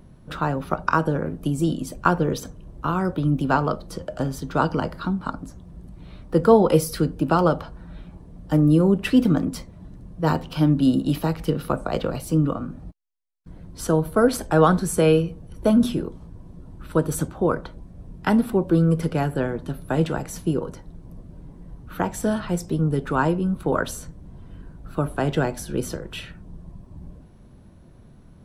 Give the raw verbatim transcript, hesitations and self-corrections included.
trial for other disease. Others are being developed as drug-like compounds. The goal is to develop a new treatment that can be effective for Fragile syndrome. So first, I want to say thank you for the support and for bringing together the Fragile X field. FRAXA has been the driving force for Fragile X research.